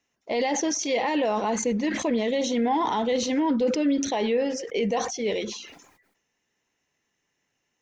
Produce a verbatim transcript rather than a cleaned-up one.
Elle associait alors à ses deux premiers régiments un régiment d'automitrailleuses et d'artillerie.